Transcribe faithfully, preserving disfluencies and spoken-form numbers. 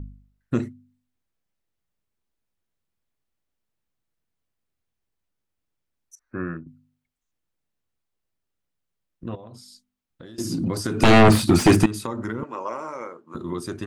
Hum. Nossa. Aí, se você tem, vocês têm só grama lá? Você tem